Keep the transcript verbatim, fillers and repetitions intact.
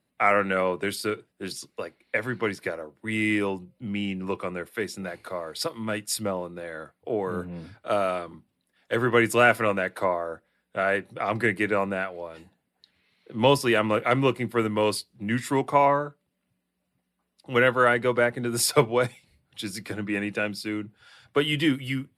I don't know. There's a there's like everybody's got a real mean look on their face in that car. Something might smell in there, or mm-hmm. um, everybody's laughing on that car. I I'm gonna get on that one. Mostly, I'm like I'm looking for the most neutral car. Whenever I go back into the subway, which isn't going to be anytime soon, but you do you